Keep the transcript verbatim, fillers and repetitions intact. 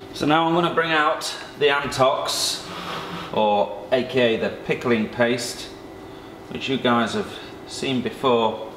So now I'm going to bring out the Antox, or aka the pickling paste, which you guys have seen before